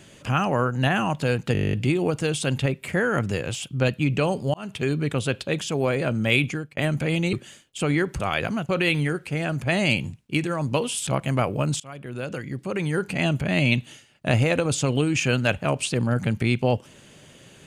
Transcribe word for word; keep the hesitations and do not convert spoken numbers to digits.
power now to, to deal with this and take care of this, but you don't want to because it takes away a major campaign. So you're, I'm putting your campaign, either on both, talking about one side or the other, you're putting your campaign ahead of a solution that helps the American people.